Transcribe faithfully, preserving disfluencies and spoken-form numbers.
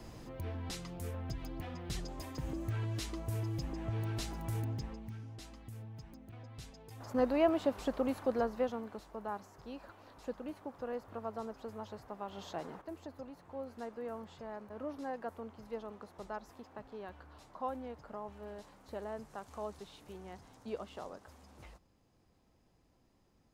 Znajdujemy się w przytulisku dla zwierząt gospodarskich, przytulisku, które jest prowadzone przez nasze stowarzyszenie. W tym przytulisku znajdują się różne gatunki zwierząt gospodarskich, takie jak konie, krowy, cielęta, kozy, świnie i osiołek.